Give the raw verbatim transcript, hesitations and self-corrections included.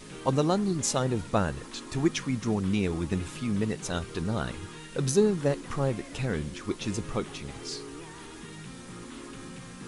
On the London side of Barnet, to which we draw near within a few minutes after nine, observe that private carriage which is approaching us.